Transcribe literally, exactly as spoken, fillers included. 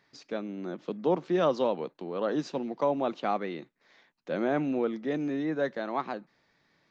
كان في الدور فيها ضابط ورئيس في المقاومة الشعبية. تمام. والجن دي ده كان واحد